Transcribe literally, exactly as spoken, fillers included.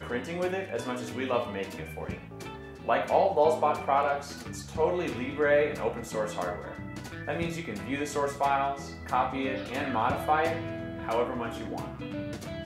printing with it as much as we love making it for you. Like all Lulzbot products, it's totally Libre and open source hardware. That means you can view the source files, copy it, and modify it however much you want.